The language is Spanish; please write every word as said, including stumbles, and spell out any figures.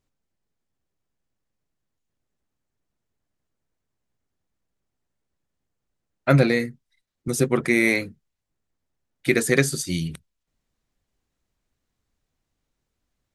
Ándale, no sé por qué quiere hacer eso si